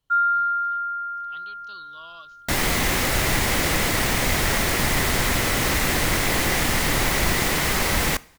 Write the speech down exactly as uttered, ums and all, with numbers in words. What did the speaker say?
Under the laws.